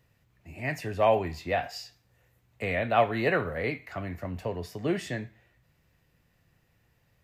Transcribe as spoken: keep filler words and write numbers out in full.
The answer is always yes. And I'll reiterate, coming from Total Solution,